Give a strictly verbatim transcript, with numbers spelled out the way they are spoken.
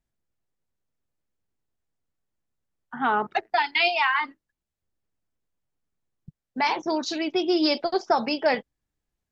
हाँ पर तने यार, मैं सोच रही थी कि ये तो सभी करते